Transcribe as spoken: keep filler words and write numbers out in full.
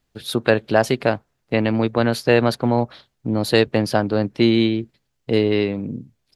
súper clásica. Tiene muy buenos temas como, no sé, Pensando en ti,